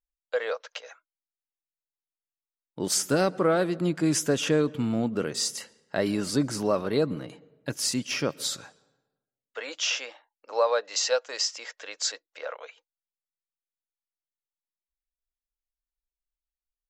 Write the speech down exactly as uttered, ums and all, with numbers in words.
Рётке. Уста праведника источают мудрость, а язык зловредный отсечется. Притчи, глава десятая, стих тридцать первый.